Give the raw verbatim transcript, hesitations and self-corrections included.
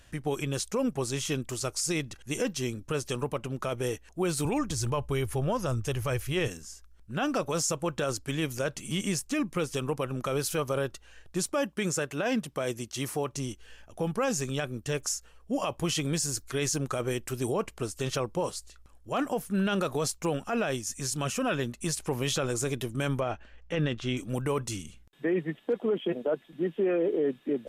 people in a strong position to succeed the aging President Robert Mugabe, who has ruled Zimbabwe for more than thirty-five years. Mnangagwa's supporters believe that he is still President Robert Mugabe's favorite, despite being sidelined by the G forty, comprising young Turks who are pushing Missus Grace Mugabe to the hot presidential post. One of Mnangagwa's strong allies is Mashonaland East Provincial Executive Member Energy Mudodi. There is a speculation that this uh, uh,